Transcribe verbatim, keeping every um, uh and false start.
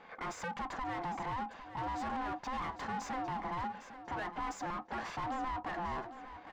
À cent quatre-vingts degrés, à majorité à trente-cinq degrés pour un passement parfait par l'heure.